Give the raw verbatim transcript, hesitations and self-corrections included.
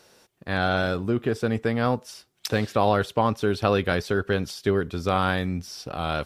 Uh, Lucas, anything else? Thanks to all our sponsors, Heli Guy Serpents, Stewart Designs, uh,